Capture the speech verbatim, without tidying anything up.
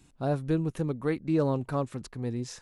I have been with him a great deal on conference committees.